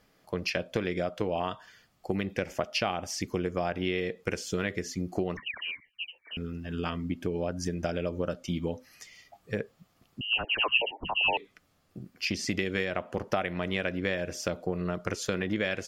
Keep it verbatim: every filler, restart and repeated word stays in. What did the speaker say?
concetto legato a come interfacciarsi con le varie persone che si incontrano nell'ambito aziendale lavorativo. Eh, ci si deve rapportare in maniera diversa con persone diverse,